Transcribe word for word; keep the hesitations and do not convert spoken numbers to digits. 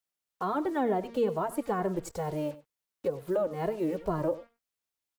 ஆண்டு நாள் அறிக்கைய வாசிக்க ஆரம்பிச்சிட்டாரே, எவ்வளோ நேரம் இழுப்பாரோ.